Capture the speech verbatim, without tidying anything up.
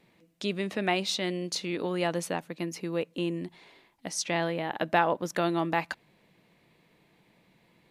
give information to all the other South Africans who were in Australia about what was going on back